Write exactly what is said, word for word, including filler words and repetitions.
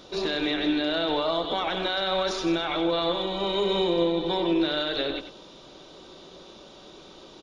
سمعنا وأطعنا واسمع وانظرنا لك